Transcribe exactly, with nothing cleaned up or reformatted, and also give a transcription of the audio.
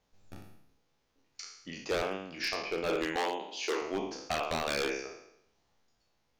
Il termine du championnat du monde sur route à Varèse.